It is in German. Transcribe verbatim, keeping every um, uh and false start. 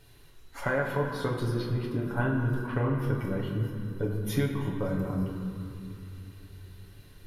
Firefox sollte sich nicht in allem mit Chrome vergleichen, da die Zielgruppe eine andere.